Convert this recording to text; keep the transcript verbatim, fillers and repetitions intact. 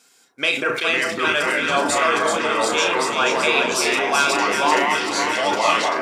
make their plans to kind of, you know, start going to those games like, hey, this is the last one.